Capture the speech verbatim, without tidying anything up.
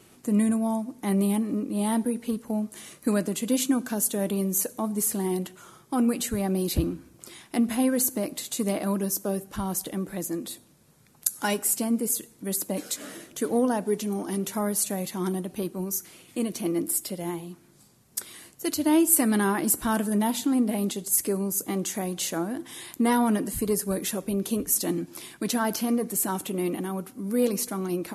The Ngunnawal and the Ngambri people, who are the traditional custodians of this land on which we are meeting, and pay respect to their elders both past and present. I extend this respect to all Aboriginal and Torres Strait Islander peoples in attendance today. So today's seminar is part of the National Endangered Skills and Trade Show, now on at the Fitters Workshop in Kingston, which I attended this afternoon, and I would really strongly encourage